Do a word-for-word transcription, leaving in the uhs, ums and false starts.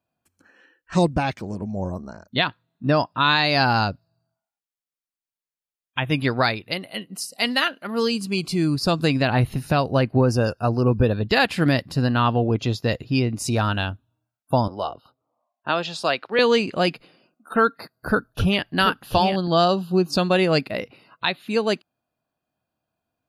held back a little more on that. Yeah. No, I uh, I think you're right. And and and that leads me to something that I felt like was a, a little bit of a detriment to the novel, which is that he and Sienna fall in love. I was just like, really? Like, Kirk Kirk can't not Kirk fall can't. in love with somebody? Like, I, I feel like